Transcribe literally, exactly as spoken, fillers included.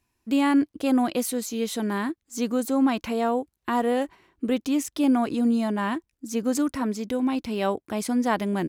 डियान केन' एस'सिएशना जिगुजौ मायथाइयाव आरो ब्रिटिश केन' इउनियना जिगुजौ थामजिद' मायथाइयाव गायसनजादोंमोन।